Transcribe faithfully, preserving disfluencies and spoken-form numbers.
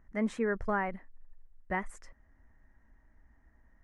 Then she replied, "Best."